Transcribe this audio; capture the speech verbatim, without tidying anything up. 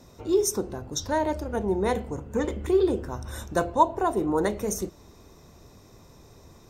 Isto tako, šta je retrogradni Merkur? Prilika da popravimo neke situacije.